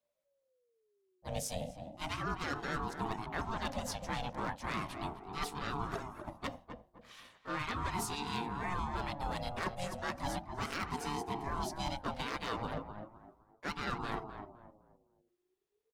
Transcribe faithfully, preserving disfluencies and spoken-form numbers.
Let me see. And I look at barrels going in. I want to concentrate upon trash. That's what I want. Alright, I'm going to see a real woman doing it. Not this, because what happens is the girls get it. Okay, I got one. I got one.